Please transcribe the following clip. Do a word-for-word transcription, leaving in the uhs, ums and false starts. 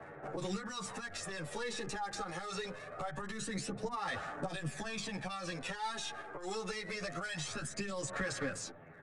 Well, the Liberals fixed the inflation tax on housing by producing supply, not inflation causing cash, or will they be the Grinch that steals Christmas?